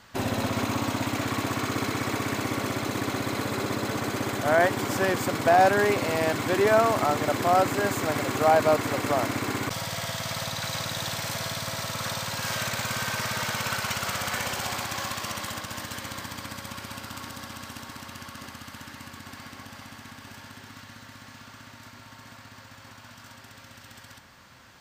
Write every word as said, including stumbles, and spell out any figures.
Alright, to save some battery and video, I'm going to pause this and I'm going to drive out to the front.